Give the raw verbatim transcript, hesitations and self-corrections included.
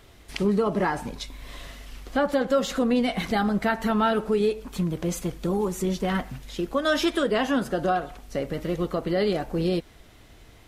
destul de obraznici. Tatăl tău și cu mine ne-am mâncat amarul cu ei timp de peste douăzeci de ani. Și cunoști și tu de ajuns că doar ți-ai petrecut copilăria cu ei.